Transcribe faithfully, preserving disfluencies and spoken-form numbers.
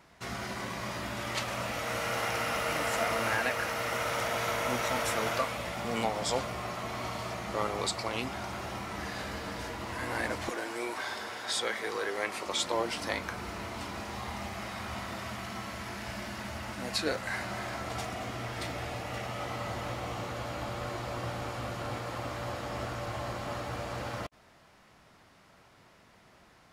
Automatic. No pump filter. No nozzle. Burner was clean. And I had to put a new circulator in for the storage tank. That's it.